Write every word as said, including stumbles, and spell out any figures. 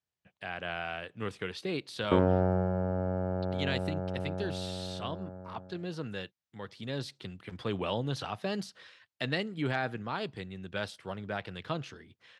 at uh, North Dakota State. So, you know, I think I think there's some optimism that Martinez can can play well in this offense. And then you have, in my opinion, the best running back in the country.